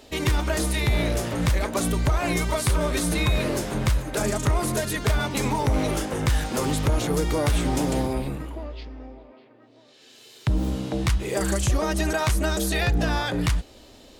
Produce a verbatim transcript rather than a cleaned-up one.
Меня прости, я поступаю по совести. Да я просто тебя обниму, но не спрашивай почему. Я хочу один раз навсегда